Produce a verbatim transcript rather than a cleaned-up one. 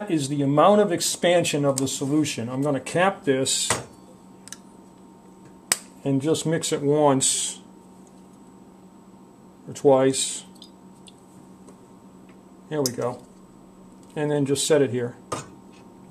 is the amount of expansion of the solution. I'm going to cap this and just mix it once or twice. There we go. And then just set it here.